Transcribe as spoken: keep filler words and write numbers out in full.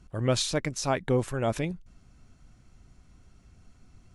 Or must second sight go for nothing?